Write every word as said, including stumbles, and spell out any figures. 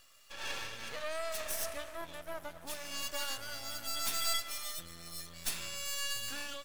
Es que no me daba cuenta.